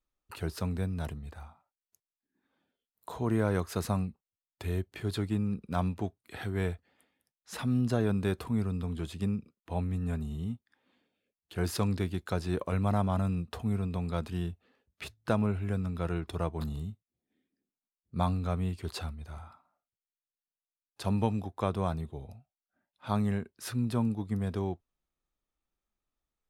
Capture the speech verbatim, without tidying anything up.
결성된 날입니다. 코리아 역사상 대표적인 남북 해외 삼 자 연대 통일운동 조직인 범민련이 결성되기까지 얼마나 많은 통일운동가들이 피땀을 흘렸는가를 돌아보니 망감이 교차합니다. 전범국가도 아니고 항일 승전국임에도